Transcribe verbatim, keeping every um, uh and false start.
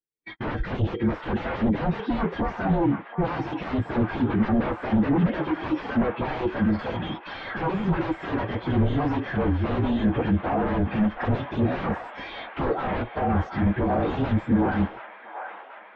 It must have been obscured for someone who has successful team on this and really education about life and journey. This is why I say that actually music is a very important power and kind of connecting us to our past and to our events in life.